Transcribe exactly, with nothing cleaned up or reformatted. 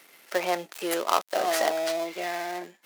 for him to also accept. Oh, God.